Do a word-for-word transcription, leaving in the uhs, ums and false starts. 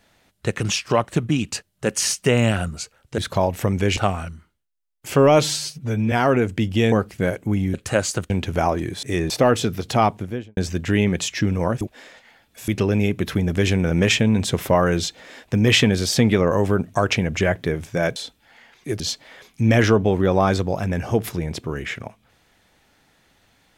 to construct a beat that stands. That's called From Vision Time. For us, the narrative begin work that we use, the test of into values, is starts at the top. The vision is the dream, it's true north. We delineate between the vision and the mission insofar as the mission is a singular overarching objective that it's measurable, realizable, and then hopefully inspirational.